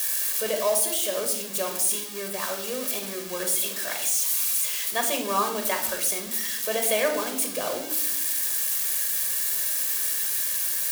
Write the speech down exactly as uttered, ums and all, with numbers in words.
But it also shows you don't see your value and your worth in Christ. Nothing wrong with that person, but if they are willing to go,